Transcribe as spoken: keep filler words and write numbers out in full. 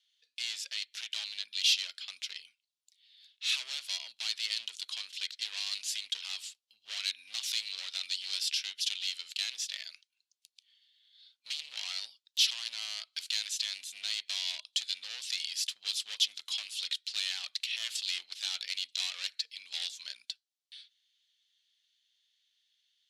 is a predominantly Shia country. However, by the end of the conflict, Iran seemed to have wanted nothing more than the U S troops to leave Afghanistan. Meanwhile, China, Afghanistan's neighbor to the northeast, was watching the conflict play out carefully without any direct involvement.